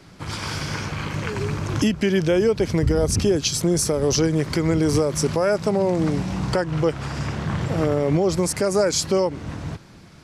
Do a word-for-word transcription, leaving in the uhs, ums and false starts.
и передает их на городские очистные сооружения канализации. Поэтому, как бы, э, можно сказать, что